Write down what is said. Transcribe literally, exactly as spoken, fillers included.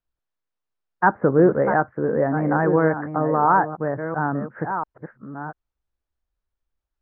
Absolutely, absolutely. I mean, I work a lot with um,